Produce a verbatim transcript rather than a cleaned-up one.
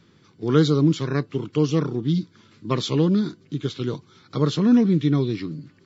Olesa de Montserrat, Tortosa, Rubí, Barcelona i Castelló. A Barcelona el vint-i-nou de juny.